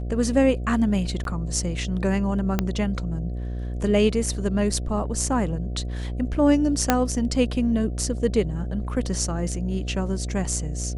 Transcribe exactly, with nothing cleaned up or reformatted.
There was a very animated conversation going on among the gentlemen. The ladies, for the most part, were silent, employing themselves in taking notes of the dinner and criticising each other's dresses.